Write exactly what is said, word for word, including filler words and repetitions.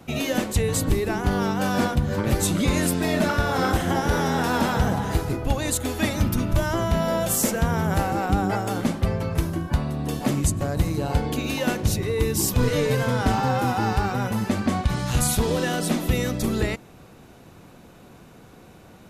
Ia te esperar, te esperar, depois que o vento passar, estarei aqui a te esperar. As folhas, o vento leva.